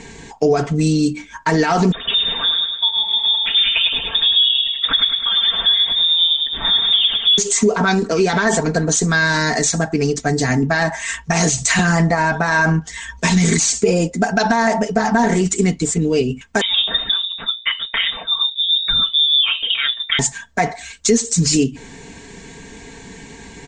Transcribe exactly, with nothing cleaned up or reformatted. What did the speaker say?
or what we allow them. To yabazi abantwana basema sabapinengithi banjani ba bayazithanda ba bane respect ba ba ba rate in a different way, but but just nje